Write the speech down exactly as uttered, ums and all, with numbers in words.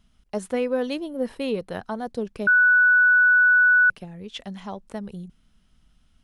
As they were leaving the theater, Anatole came to the carriage and helped them in.